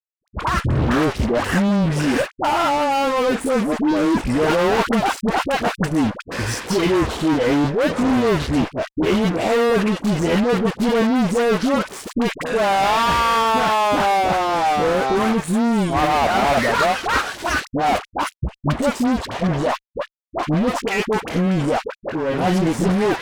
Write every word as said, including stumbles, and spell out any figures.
استهلك العيبات ويجري يعني بحال بغيتي زعما درتي لها مزاجات ونسي انت سميت حمزة وما تعرفوك حميزة غادي نسميوك